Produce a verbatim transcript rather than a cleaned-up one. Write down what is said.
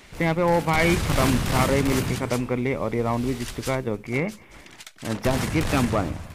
तो यहाँ पे वो भाई खत्म, सारे मिलके ख़त्म कर लिए और ये राउंड भी जीत चुका है, जो कि जादगिर कंपनी।